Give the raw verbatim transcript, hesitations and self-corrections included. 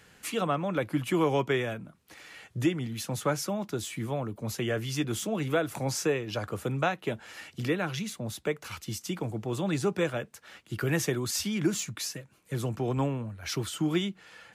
firmament de la culture européenne. Dès mille huit cent soixante, suivant le conseil avisé de son rival français Jacques Offenbach, il élargit son spectre artistique en composant des opérettes qui connaissent elles aussi le succès. Elles ont pour nom La Chauve-souris,